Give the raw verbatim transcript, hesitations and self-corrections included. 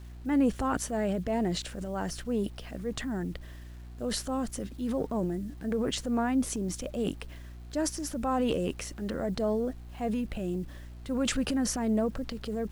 Many thoughts that I had banished for the last week had returned, those thoughts of evil omen under which the mind seems to ache, just as the body aches under a dull, heavy pain to which we can assign no particular